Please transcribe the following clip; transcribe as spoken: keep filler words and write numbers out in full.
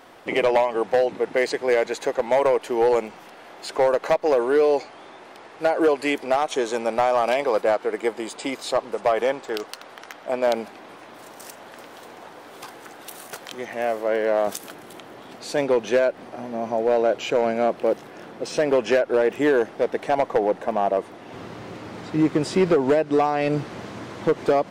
to get a longer bolt, but basically I just took a moto tool and scored a couple of real, not real deep notches in the nylon angle adapter to give these teeth something to bite into. And then you have a uh, single jet, I don't know how well that's showing up, but a single jet right here that the chemical would come out of. So you can see the red line hooked up